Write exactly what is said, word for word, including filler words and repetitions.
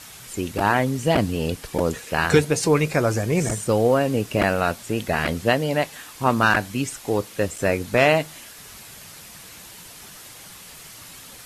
cigány zenét hozzá. Közben szólni kell a zenének? Szólni kell a cigány zenének. Ha már diszkót teszek be,